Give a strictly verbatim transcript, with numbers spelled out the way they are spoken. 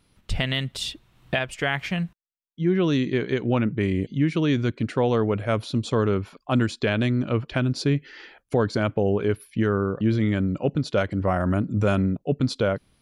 tenant abstraction? Usually it, it wouldn't be. Usually the controller would have some sort of understanding of tenancy. For example, if you're using an OpenStack environment, then OpenStack